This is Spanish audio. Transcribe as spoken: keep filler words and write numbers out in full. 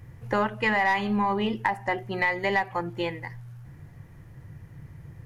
Thor quedará inmóvil hasta el final de la contienda.